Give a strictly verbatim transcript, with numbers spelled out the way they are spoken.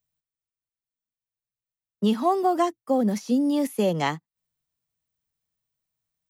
日本語学校の新入生が